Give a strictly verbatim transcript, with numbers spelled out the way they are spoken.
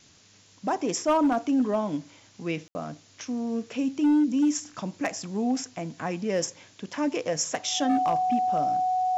But they saw nothing wrong with uh, truncating these complex rules and ideas to target a section of people.